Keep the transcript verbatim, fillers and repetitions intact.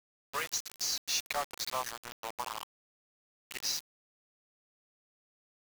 For instance, Chicago's larger than Omaha is